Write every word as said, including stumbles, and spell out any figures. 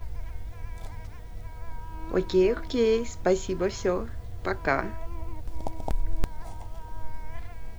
Окей, окей, спасибо, все, пока.